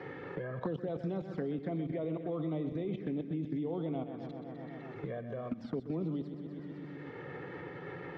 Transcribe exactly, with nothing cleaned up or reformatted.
Yeah, of course that's necessary. Anytime you've got an organization, it needs to be organized. And um, so one of the reasons